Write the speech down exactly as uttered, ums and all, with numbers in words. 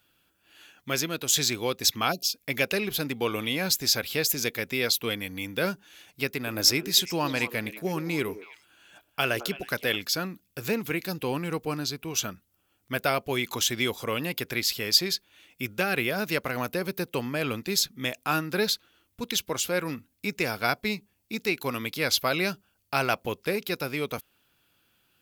Μαζί με το σύζυγό της Μαξ εγκατέλειψαν την Πολωνία στις αρχές της δεκαετίας του ενενήντα για την αναζήτηση του αμερικανικού ονείρου. Αλλά εκεί που κατέληξαν δεν βρήκαν το όνειρο που αναζητούσαν. Μετά από είκοσι δύο χρόνια και τρεις σχέσεις, η Ντάρια διαπραγματεύεται το μέλλον της με άντρες που της προσφέρουν είτε αγάπη είτε οικονομική ασφάλεια, αλλά ποτέ και τα δύο ταυτόχρονα.